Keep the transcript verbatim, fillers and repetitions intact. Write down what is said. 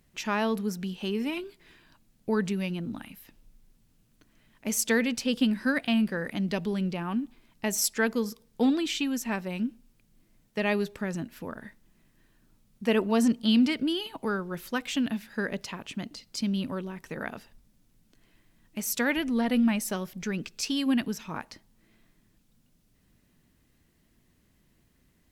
child was behaving or doing in life. I started taking her anger and doubling down as struggles only she was having that I was present for her. That it wasn't aimed at me or a reflection of her attachment to me or lack thereof. I started letting myself drink tea when it was hot.